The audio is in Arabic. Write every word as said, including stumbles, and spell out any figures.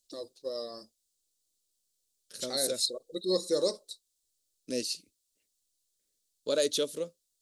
طب آه، مش عارف خمسة. الصراحة، بتقول اختيارات. ماشي. ورقة شفرة،